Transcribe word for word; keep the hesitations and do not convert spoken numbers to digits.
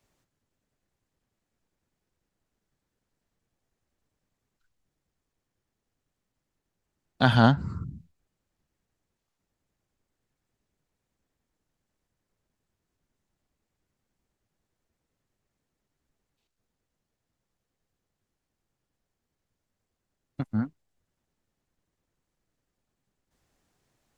Ajá. Ujú.